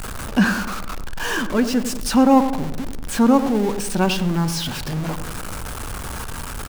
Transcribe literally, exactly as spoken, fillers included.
Ojciec co roku, co roku straszył nas, że w tym roku